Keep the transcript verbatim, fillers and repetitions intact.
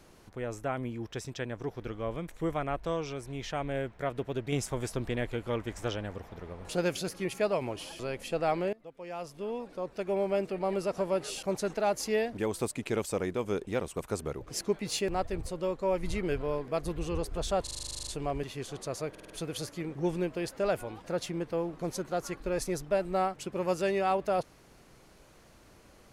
pojazdami i uczestniczenia w ruchu drogowym wpływa na to, że zmniejszamy prawdopodobieństwo wystąpienia jakiegokolwiek zdarzenia w ruchu drogowym? Przede wszystkim świadomość, że jak wsiadamy do pojazdu, to od tego momentu mamy zachować koncentrację. Białostocki kierowca rajdowy Jarosław Kazberuk. Skupić się na tym, co dookoła widzimy, bo bardzo dużo rozpraszaczy mamy w dzisiejszych czasach. Przede wszystkim głównym to jest telefon. Tracimy tą koncentrację, która jest niezbędna przy prowadzeniu auta.